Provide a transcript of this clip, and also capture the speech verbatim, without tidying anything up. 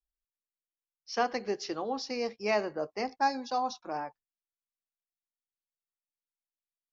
Sa't ik der tsjinoan seach, hearde dat net by ús ôfspraak.